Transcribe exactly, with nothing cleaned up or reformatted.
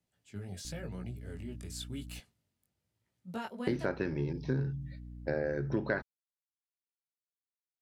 during a ceremony earlier this week. But when Exatamente. Uh, colocar